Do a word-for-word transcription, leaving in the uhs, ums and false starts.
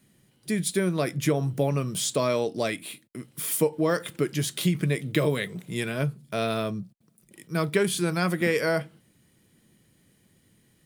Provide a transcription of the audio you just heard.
Dude's doing like John Bonham style like footwork, but just keeping it going, you know? Um, now Ghost of the Navigator.